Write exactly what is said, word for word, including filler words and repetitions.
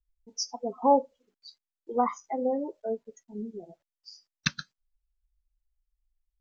At the Hawkins, rest a little over twenty minutes.